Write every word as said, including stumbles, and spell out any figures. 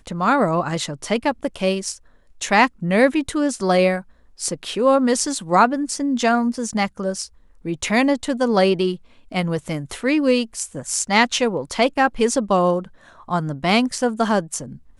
Tomorrow I shall take up the case, track Nervy to his lair, secure Missus Robinson Jones's necklace, return it to the lady, and within three weeks the snatcher will take up his abode on the banks of the Hudson,